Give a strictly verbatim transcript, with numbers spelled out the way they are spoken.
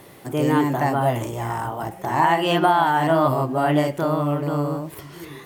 ಮತ್ತೇನಂತ ಬಳಿಯ ಒತ್ತಾಗೆ ಬಾರೋ ಬಳೆ ತೋಡು